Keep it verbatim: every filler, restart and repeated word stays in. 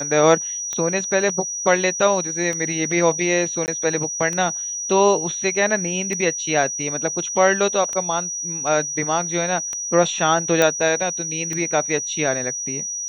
है। और सोने से पहले बुक पढ़ लेता हूँ, जैसे मेरी ये भी हॉबी है सोने से पहले बुक पढ़ना। तो उससे क्या है ना, नींद भी अच्छी आती है। मतलब कुछ पढ़ लो तो आपका मान अ, दिमाग जो है ना थोड़ा शांत हो जाता है ना, तो नींद भी काफी अच्छी आने लगती है।